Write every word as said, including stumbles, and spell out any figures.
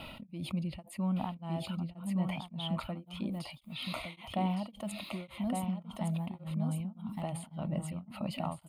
wie ich Meditation anleite, Meditation der technischen Qualität. Der technischen Qualität. Daher hatte ich das Bedürfnis, Daher hatte ich das einmal Bedürfnis, eine neue, eine bessere Version für euch aufzunehmen.